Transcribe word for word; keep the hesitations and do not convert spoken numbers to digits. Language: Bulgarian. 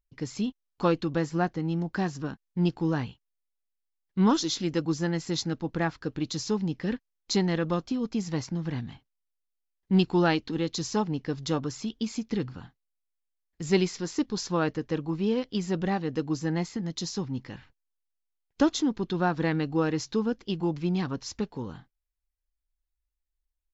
си, който бе златен и му казва: Николай, можеш ли да го занесеш на поправка при часовникър, че не работи от известно време? Николай туря часовника в джоба си и си тръгва. Залисва се по своята търговия и забравя да го занесе на часовникър. Точно по това време го арестуват и го обвиняват в спекула.